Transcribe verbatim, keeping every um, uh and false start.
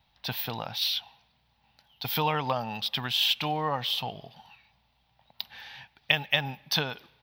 to fill us, to fill our lungs, to restore our soul, and, and to